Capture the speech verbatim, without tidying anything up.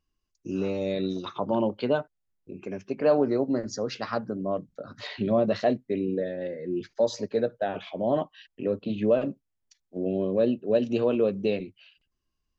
للحضانه وكده. يمكن افتكر اول يوم ما نساوش لحد النهارده. اللي هو دخلت ال- الفصل كده بتاع الحضانه، اللي هو كي جي واحد، ووالدي هو اللي وداني.